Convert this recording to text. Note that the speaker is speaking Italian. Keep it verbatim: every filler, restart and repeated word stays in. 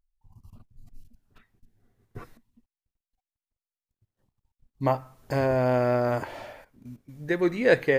Ma eh, devo dire che